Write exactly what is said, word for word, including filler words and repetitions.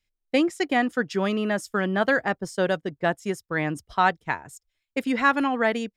Thanks again for joining us for another episode of the Gutsiest Brands podcast. If you haven't already,